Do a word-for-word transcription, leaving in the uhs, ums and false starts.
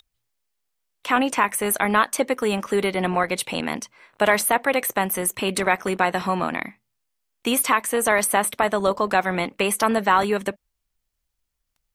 County taxes are not typically included in a mortgage payment, but are separate expenses paid directly by the homeowner. These taxes are assessed by the local government based on the value of the